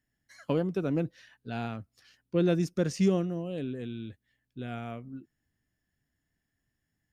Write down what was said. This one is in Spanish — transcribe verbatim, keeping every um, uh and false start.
Obviamente también la, pues la dispersión, ¿no? El, el, la,